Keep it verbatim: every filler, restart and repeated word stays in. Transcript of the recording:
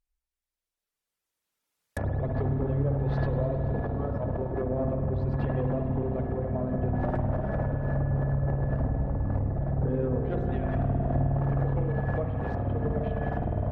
Tak to bude někde postovat, zablokovat a prostě s tím jednat kvůli takovým malým dětem. Jo. Úžasně.